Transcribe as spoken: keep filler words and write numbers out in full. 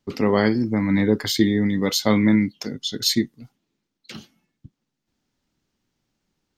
el treball de manera que sigui universalment accessible.